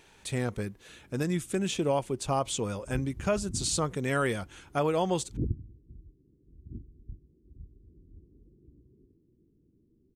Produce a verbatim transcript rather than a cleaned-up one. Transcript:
tamp it, and then you finish it off with topsoil. And because it's a sunken area, I would almost